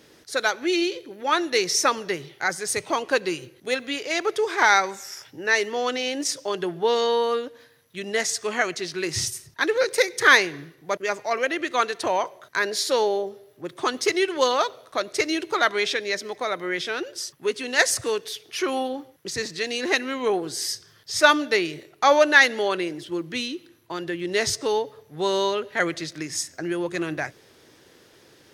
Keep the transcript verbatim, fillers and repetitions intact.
so that we, one day, someday, as they say, conquer day, will be able to have nine mornings on the World UNESCO Heritage List. And it will take time, but we have already begun to talk. And so, with continued work, continued collaboration, yes, more collaborations, with UNESCO through Missus Janelle Henry Rose, someday our nine mornings will be on the UNESCO World Heritage List, and we're working on that.